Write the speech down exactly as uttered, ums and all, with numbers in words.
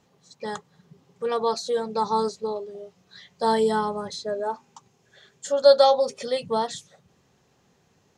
İşte buna basıyorsun, daha hızlı oluyor. Daha yavaşladı. Şurada double click var.